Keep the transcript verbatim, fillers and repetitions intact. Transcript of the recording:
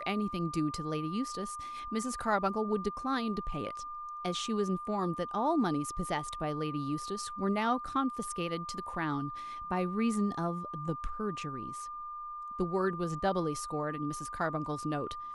anything due to Lady Eustace, Missus Carbuncle would decline to pay it, as she was informed that all monies possessed by Lady Eustace were now confiscated to the Crown by reason of the perjuries. The word was doubly scored in Missus Carbuncle's note,